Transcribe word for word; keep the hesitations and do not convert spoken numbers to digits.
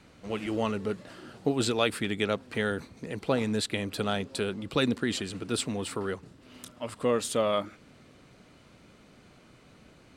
what you wanted, but what was it like for you to get up here and play in this game tonight? Uh, you played in the preseason, but this one was for real. Of course, uh,